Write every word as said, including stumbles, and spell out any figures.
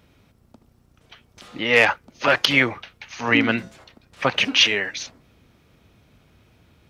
Yeah, fuck you, Freeman. Fuck your cheers.